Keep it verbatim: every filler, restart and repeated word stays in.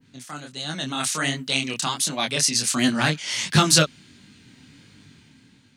in front of them, and my friend Daniel Thompson, well, I guess he's a friend, right, comes up